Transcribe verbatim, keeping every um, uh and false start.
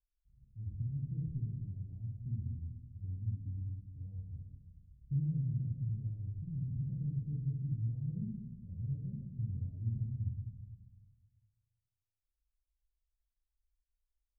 And Francis here on our last season of A B C's Galactic. For more on our guest from Variety Time, pick up episode fifty of Variety, or head over to variety dot com.